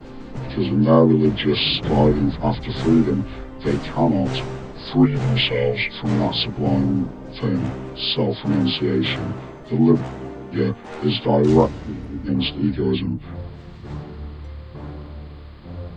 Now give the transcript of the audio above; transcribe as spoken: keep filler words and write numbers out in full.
because no religious striving after freedom, they cannot free themselves from that sublime thing, self-renunciation. The liberty is directly against egoism.